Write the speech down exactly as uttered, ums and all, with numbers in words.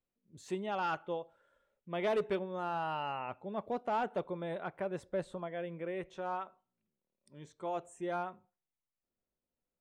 segnalato magari per una, con una quota alta, come accade spesso magari in Grecia, in Scozia,